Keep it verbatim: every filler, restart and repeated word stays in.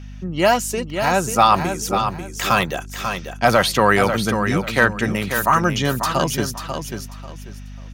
Yes, it yes, has it zombies. Has zombies. Kinda, kinda. As our story As opens, our story a new opens, character new named character Farmer Jim, Jim tells his tells his tells his